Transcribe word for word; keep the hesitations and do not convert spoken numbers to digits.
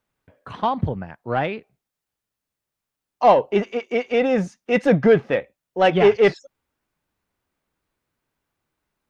compliment, right? Oh, it it, it is. It's a good thing. Like yes. if